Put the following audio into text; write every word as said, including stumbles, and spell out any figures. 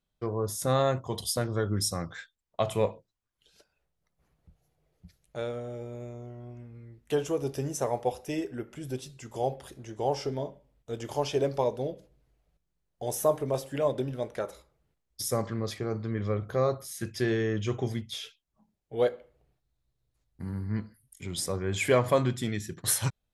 Sur cinq contre cinq virgule cinq. À toi. Euh, Quel joueur de tennis a remporté le plus de titres du Grand Prix- du Grand Chemin, euh, du Grand Chelem, pardon, en simple masculin en deux mille vingt-quatre? Simple masculin deux mille vingt-quatre, c'était Djokovic. Ouais. Mhm. Je le savais. Je suis un fan de tennis, c'est pour ça.